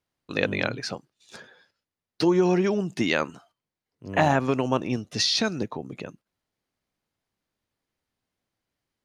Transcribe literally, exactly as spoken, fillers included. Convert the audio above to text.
anledningar liksom. Då gör det ju ont igen. Mm. Även om man inte känner komikern.